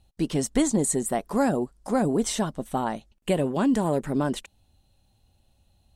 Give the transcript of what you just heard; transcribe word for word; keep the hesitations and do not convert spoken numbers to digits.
Because businesses that grow, grow with Shopify. Get a one dollar per month